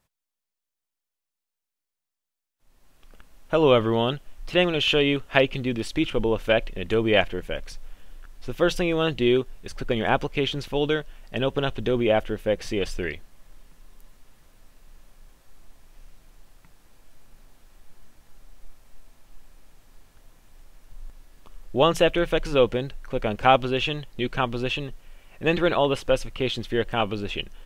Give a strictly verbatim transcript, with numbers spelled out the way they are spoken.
Hello everyone, today I'm going to show you how you can do the speech bubble effect in Adobe After Effects. So the first thing you want to do is click on your Applications folder and open up Adobe After Effects C S three. Once After Effects is opened, click on Composition, New Composition, and enter in all the specifications for your composition.